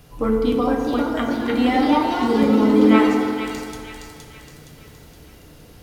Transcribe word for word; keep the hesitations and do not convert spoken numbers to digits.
Deportivo fue ampliado y remodelado.